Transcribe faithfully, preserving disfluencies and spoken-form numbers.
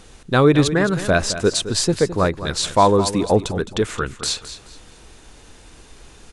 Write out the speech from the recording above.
Now it is manifest that specific likeness follows the ultimate difference.